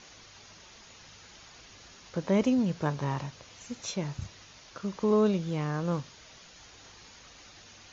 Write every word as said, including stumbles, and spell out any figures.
Подари мне подарок сейчас, куклу Ульяну.